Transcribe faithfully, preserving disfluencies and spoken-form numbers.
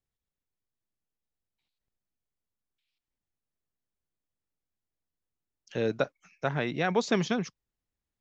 آه، ده ده حقيقي يعني. بص، هي مش مش